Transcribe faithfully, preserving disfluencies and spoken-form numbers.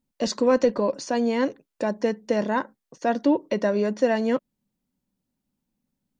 Eskubateko zainean kateterra sartu eta bihotzeraino eraman zuen.